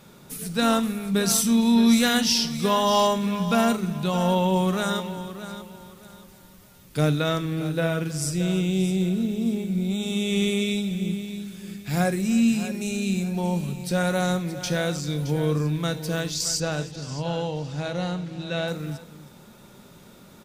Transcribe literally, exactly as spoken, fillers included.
رفتم به سویش گام بردارم، قلم لرزی حریمی محترم که از حرمتش صدها حرم لرز.